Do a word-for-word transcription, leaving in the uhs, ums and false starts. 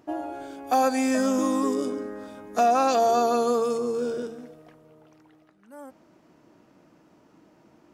of you. Oh.